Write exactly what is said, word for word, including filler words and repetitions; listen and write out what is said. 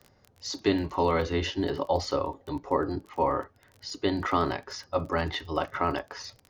Spin polarization is also important for spintronics, a branch of electronics.